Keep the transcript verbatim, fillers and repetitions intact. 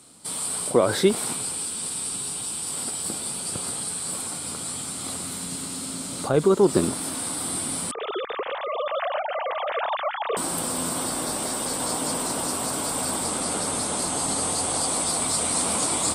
これ足？パイプが通ってんの？